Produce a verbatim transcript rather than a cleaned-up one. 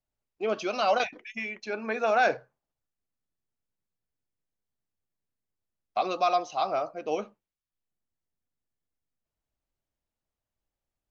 Nhưng mà chuyến nào đây? Đi chuyến mấy giờ đây? Tám giờ ba lăm sáng hả? Hay tối?